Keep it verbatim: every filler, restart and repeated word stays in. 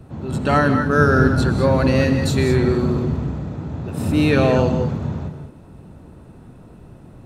Those darn birds are going into the field